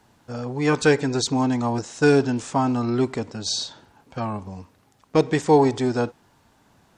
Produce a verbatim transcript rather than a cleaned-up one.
Uh, we are taking this morning our third and final look at this parable. But before we do that,